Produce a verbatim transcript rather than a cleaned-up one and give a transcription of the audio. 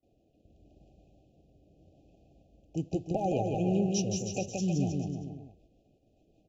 Ты тупая, вонючая скотина.